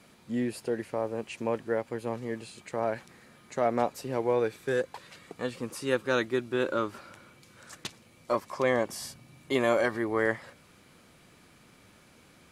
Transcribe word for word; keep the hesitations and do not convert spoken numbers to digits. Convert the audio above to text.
use thirty-five inch mud grapplers on here just to try try them out, see how well they fit. As you can see, I've got a good bit of of clearance, you know, everywhere.